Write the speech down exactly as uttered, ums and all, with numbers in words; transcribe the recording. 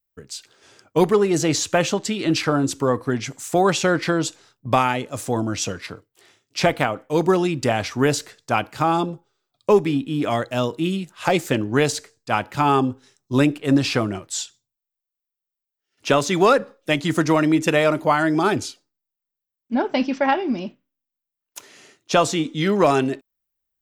Oberle is a specialty insurance brokerage for searchers by a former searcher. Check out oberle dash risk dot com, O B E R L E hyphen risk dot com, link in the show notes. Chelsea Wood, thank you for joining me today on Acquiring Minds. No, thank you for having me. Chelsea, you run